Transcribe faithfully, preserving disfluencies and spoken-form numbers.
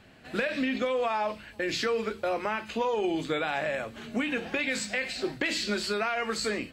Let me go out and show the, uh, my clothes that I have. We the biggest exhibitionists that I ever seen.